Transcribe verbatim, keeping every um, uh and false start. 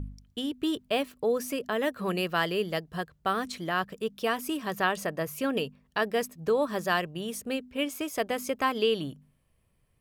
E P F O से अलग होने वाले लगभग पाँच लाख इक्यासी हज़ार सदस्यों ने अगस्त दो हज़ार बीस में फिर से सदस्यता ले ली।